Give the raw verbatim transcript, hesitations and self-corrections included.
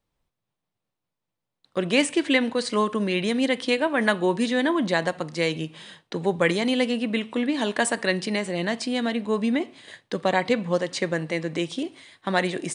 और गैस की फ्लेम को स्लो टू मीडियम ही रखिएगा, वरना गोभी जो है ना वो ज़्यादा पक जाएगी तो वो बढ़िया नहीं लगेगी बिल्कुल भी। हल्का सा क्रंचीनेस रहना चाहिए हमारी गोभी में, तो पराठे बहुत अच्छे बनते हैं। तो देखिए हमारी जो